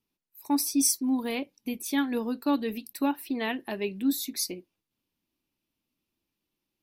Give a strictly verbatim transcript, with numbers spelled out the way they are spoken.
Francis Mouret détient le record de victoires finales avec douze succès.